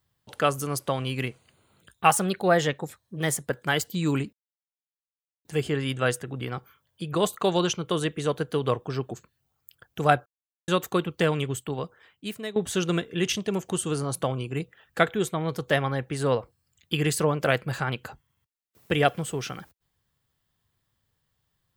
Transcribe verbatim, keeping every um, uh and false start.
подкаст за настолни игри. Аз съм Николай Жеков, днес е петнайсети юли две хиляди и двайсета година и гост ко-водещ на този епизод е Теодор Кожуков. Това е епизод, в който Тео ни гостува и в него обсъждаме личните му вкусове за настолни игри, както и основната тема на епизода – игри с Roll and Write механика. Приятно слушане!